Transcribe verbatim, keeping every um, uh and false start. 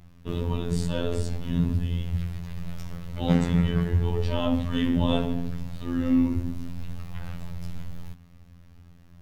What it says in the bulletin here. Go John three one through